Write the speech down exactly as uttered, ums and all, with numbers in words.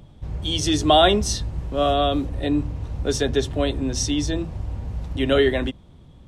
eases minds. Um, and listen, at this point in the season, you know you're going to be